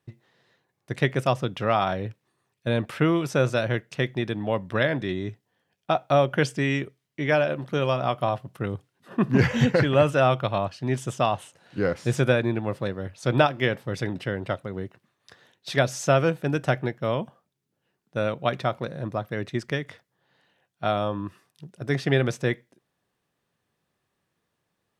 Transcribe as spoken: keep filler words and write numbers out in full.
The cake is also dry. And then Prue says that her cake needed more brandy. Uh-oh, Christy, you got to include a lot of alcohol for Prue. She loves the alcohol. She needs the sauce. Yes. They said that it needed more flavor. So not good for a signature in Chocolate Week. She got seventh in the technical, the white chocolate and blackberry cheesecake. Um, I think she made a mistake.